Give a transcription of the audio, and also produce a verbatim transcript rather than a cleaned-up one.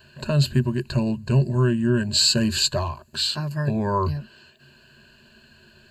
Sometimes people get told, don't worry, you're in safe stocks. I've heard. Or, yep.